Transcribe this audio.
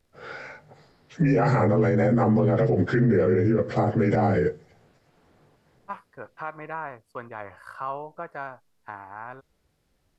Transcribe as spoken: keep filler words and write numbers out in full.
มีอาหารอะไรแนะนำบ้างครับถ้าผมขึ้นเหนือเลยที่แบบพลาดไม่ได้ถ้าเกิดพลาดไม่ได้ส่วนใหญ่เขาก็จะหา